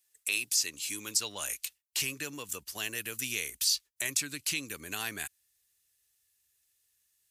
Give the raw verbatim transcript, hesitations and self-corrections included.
Apes and humans alike. Kingdom of the Planet of the Apes. Enter the kingdom in IMAX.